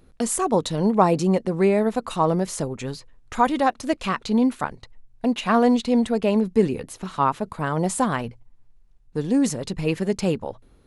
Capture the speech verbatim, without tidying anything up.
A subaltern riding at the rear of a column of soldiers trotted up to the captain in front and challenged him to a game of billiards for half a crown a side, the loser to pay for the table,